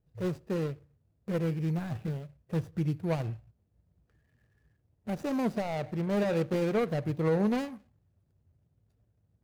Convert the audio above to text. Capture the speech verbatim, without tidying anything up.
este peregrinaje espiritual. Pasemos a Primera de Pedro, capítulo uno.